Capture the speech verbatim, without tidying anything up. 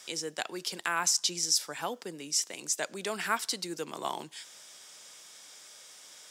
is it that we can ask Jesus for help in these things, that we don't have to do them alone.